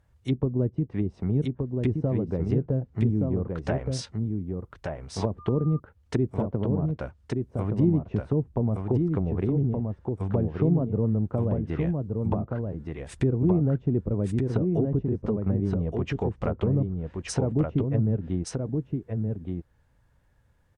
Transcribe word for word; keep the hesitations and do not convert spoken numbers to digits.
и поглотит весь мир, и поглотит писала весь газета Нью-Йорк Таймс. Нью-Йорк Таймс. Во вторник, тридцатого марта, в девять часов по московскому времени, в Большом адронном коллайдере, БАК, впервые начали проводиться опыты столкновения пучков протонов с рабочей энергией, с рабочей энергией